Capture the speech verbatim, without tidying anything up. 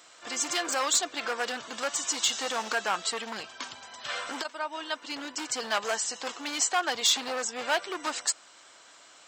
Президент заочно приговорен к двадцати четырем годам тюрьмы. Добровольно-принудительно власти Туркменистана решили развивать любовь к